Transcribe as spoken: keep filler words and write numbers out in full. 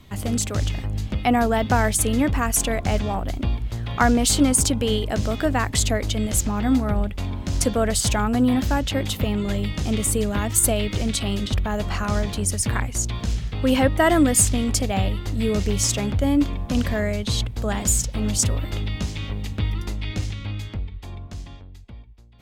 Athens, Georgia, and are led by our senior pastor, Ed Walden. Our mission is to be a Book of Acts church in this modern world, to build a strong and unified church family, and to see lives saved and changed by the power of Jesus Christ. We hope that in listening today, you will be strengthened, encouraged, blessed, and restored.